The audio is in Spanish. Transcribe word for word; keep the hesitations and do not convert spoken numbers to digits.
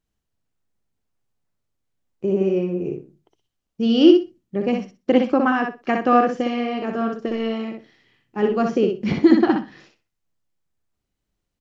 Eh, sí, creo que es tres coma catorce, catorce, algo así.